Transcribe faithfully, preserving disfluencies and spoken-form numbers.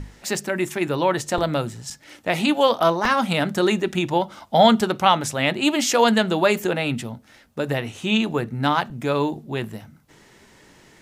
Exodus thirty-three, the Lord is telling Moses that he will allow him to lead the people on to the promised land, even showing them the way through an angel, but that he would not go with them.